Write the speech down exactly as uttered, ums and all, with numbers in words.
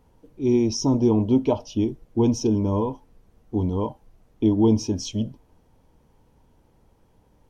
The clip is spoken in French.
est scindé en deux quartiers, Wenzel-Nord au nord et Wenzel-Süd